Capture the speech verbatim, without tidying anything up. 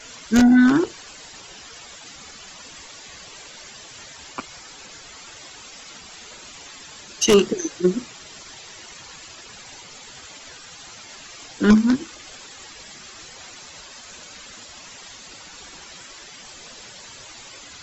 Ujú. Sí, claro. Ujú.